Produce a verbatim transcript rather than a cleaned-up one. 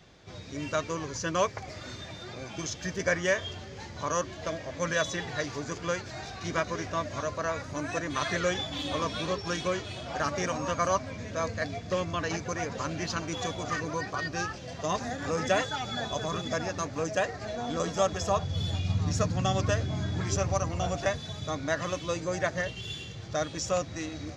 ইমদাদুল হুছেইনক দুষ্কৃতিকাৰীয়ে ঘৰত তেওঁ অকলে আছিল সেই সুযোগ লৈ কিবা কৰি তেওঁক ঘৰৰ পৰা ফোন কৰি মাতি লৈ অলপ দূৰত লৈ গৈ ৰাতিৰ অন্ধকাৰত তেওঁক একদম মানে ই কৰি বান্ধি চান্ধি চকু চকু মুখ বান্ধি তেওঁক লৈ যায় অপহৰণকাৰীয়ে তেওঁক লৈ যায় লৈ যোৱাৰ পিছত পিছত শুনামতে পুলিচৰ পৰা শুনামতে তেওঁক মেঘালয়ত লৈ গৈ ৰাখে তাৰপিছত